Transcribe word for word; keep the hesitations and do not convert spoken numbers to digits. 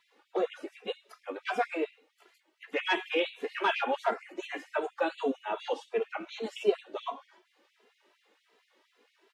puede existir. Lo que pasa es que el tema es que se llama la voz argentina, se está buscando una voz, pero también es cierto